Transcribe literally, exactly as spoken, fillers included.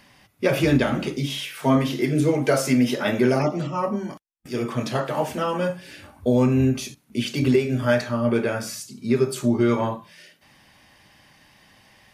Ja, vielen Dank. Ich freue mich ebenso, dass Sie mich eingeladen haben, Ihre Kontaktaufnahme, und ich die Gelegenheit habe, dass Ihre Zuhörer